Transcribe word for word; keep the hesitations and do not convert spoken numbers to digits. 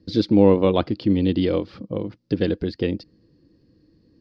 It's just more of a like a community of of developers getting to